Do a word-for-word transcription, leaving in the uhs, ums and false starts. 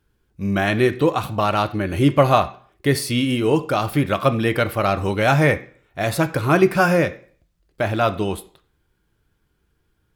میں نے تو اخبارات میں نہیں پڑھا کہ سی ای او کافی رقم لے کر فرار ہو گیا ہے۔ ایسا کہاں لکھا ہے؟ (پہلا دوست)